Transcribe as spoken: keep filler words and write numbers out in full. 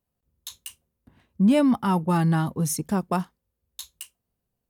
Nye m agwa na osikapa.